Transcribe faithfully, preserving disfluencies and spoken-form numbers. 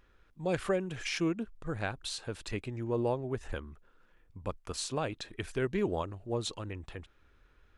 My friend should, perhaps, have taken you along with him, but the slight, if there be one, was unintentional.